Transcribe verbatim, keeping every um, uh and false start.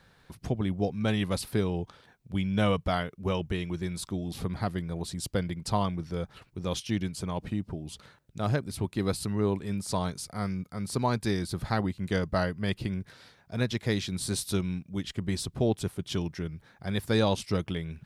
probably what many of us feel we know about well-being within schools from having, obviously, spending time with the with our students and our pupils. Now, I hope this will give us some real insights and, and some ideas of how we can go about making an education system which can be supportive for children, and if they are struggling,